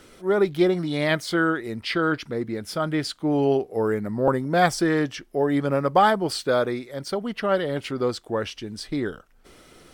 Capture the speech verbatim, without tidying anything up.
really getting the answer in church, maybe in Sunday school or in a morning message or even in a Bible study. And so we try to answer those questions here.